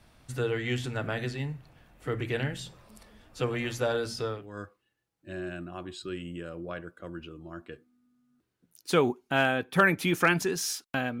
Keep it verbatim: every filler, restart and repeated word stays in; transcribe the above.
that are used in that magazine for beginners. So we use that as a... and obviously uh, wider coverage of the market. So uh, turning to you, Francis, um,